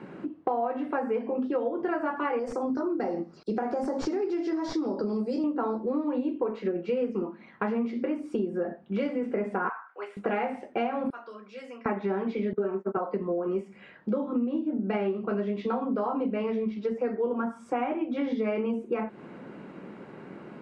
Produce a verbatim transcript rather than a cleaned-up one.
e pode fazer com que outras apareçam também. E para que essa tireoidite de Hashimoto não vire, então, um hipotireoidismo, a gente precisa desestressar. O estresse é um fator desencadeante de doenças autoimunes. Dormir bem, quando a gente não dorme bem, a gente desregula uma série de genes e